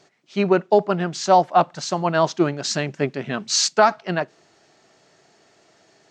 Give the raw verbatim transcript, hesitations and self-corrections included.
he would open himself up to someone else doing the same thing to him. Stuck in a